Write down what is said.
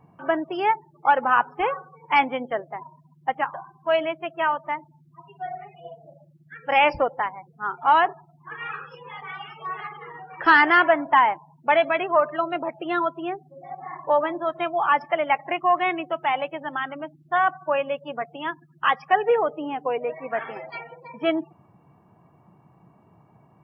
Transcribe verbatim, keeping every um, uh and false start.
बनती है और भाप से इंजन चलता है। अच्छा, कोयले से क्या होता है? प्रेस होता है। हाँ, और खाना बनता है। बड़े बड़े होटलों में भट्टियां होती हैं, ओवन्स होते हैं, वो आजकल इलेक्ट्रिक हो गए, नहीं तो पहले के जमाने में सब कोयले की भट्टियां, आजकल भी होती हैं कोयले की भट्टियां, जिन